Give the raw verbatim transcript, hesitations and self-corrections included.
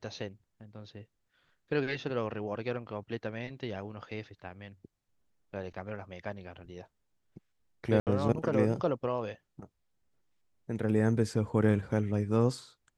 te hacen. Entonces, creo que eso lo reworkaron completamente y algunos jefes también. O sea, le cambiaron las mecánicas en realidad. Pero Claro, yo no, en nunca lo, realidad, nunca lo probé. en realidad empecé a jugar el Half-Life dos